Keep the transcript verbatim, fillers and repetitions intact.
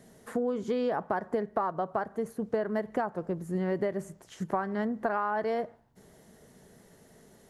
Fuji, a parte il pub, a parte il supermercato che bisogna vedere se ci fanno entrare.